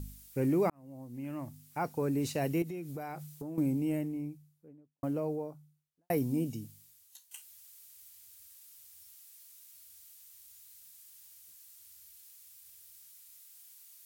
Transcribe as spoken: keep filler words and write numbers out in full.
pẹ̀lú àwọn mìíràn. A kò lè ṣàdédé gba ohun ìní ẹni kan lọ́wọ́ láì nídìí.